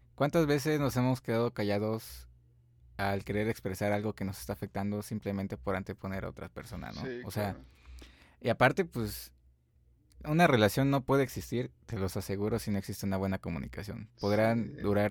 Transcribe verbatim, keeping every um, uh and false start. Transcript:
¿Cuántas veces nos hemos quedado callados al querer expresar algo que nos está afectando simplemente por anteponer a otras personas, ¿no? Sí, o sea, claro. Y aparte, pues, una relación no puede existir, te los aseguro, si no existe una buena comunicación. Podrán sí. durar